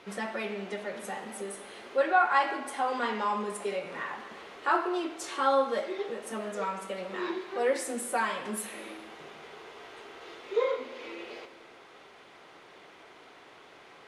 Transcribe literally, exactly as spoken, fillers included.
separated in different sentences. What about I could tell my mom was getting mad? How can you tell that, that someone's mom's getting mad? What are some signs?